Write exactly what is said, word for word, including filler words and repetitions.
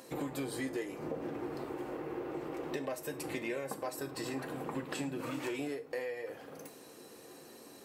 Curte os vídeos aí. Tem bastante criança, bastante gente curtindo o vídeo aí. É...